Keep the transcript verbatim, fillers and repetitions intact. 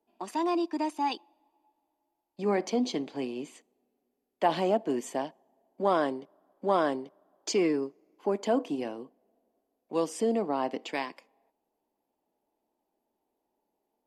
お下がりください。Your attention, please. The Hayabusa one one two for Tokyo will soon arrive at track.